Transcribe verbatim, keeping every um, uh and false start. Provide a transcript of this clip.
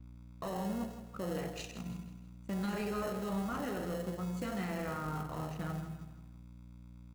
Home Collection. Se non ricordo male la sua promozione era Ocean.